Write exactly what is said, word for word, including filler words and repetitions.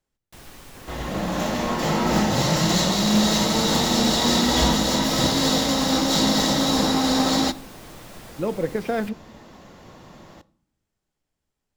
No, pero es que sabes,